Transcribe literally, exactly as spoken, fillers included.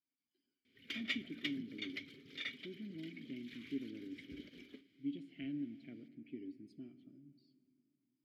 Once you took them and believed, children won't gain computer literacy if you just hand them tablet computers and smartphones.